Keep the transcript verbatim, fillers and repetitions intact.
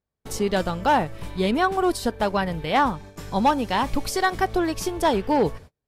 지으려던 걸 예명으로 주셨다고 하는데요. 어머니가 독실한 카톨릭 신자이고